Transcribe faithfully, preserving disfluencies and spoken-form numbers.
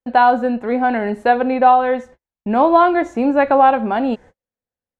thousand three hundred seventy dollars no longer seems like a lot of money.